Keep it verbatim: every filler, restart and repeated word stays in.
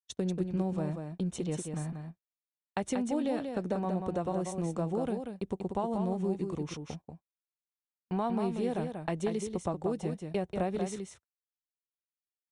что-нибудь новое, интересное. А тем более, когда мама подавалась на уговоры и покупала новую игрушку. Мама и Вера оделись по погоде и отправились в